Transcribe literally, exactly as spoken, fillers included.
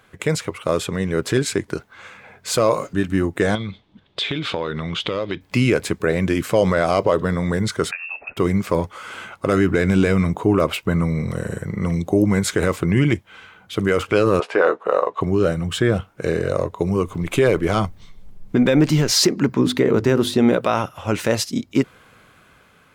kendskabsgrad, som egentlig var tilsigtet, så vil vi jo gerne tilføje nogle større værdier til brandet i form af at arbejde med nogle mennesker, som stå indenfor. Og der vil vi blandt andet lave nogle collabs med nogle, øh, nogle gode mennesker her for nylig, som vi også glæder os til at, at komme ud og annoncere øh, og komme ud og kommunikere, at vi har. Men hvad med de her simple budskaber, det her du siger med at bare holde fast i et